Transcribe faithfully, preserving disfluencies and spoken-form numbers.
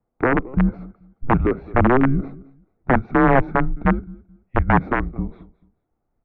partes de las ciudades, pensó Vicente, y de Santos.